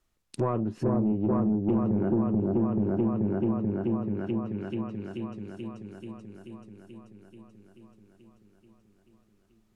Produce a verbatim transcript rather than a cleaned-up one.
Vardır seninle ilgili eğitimler, eğitimler, eğitimler, eğitimler, eğitimler, eğitimler, eğitimler.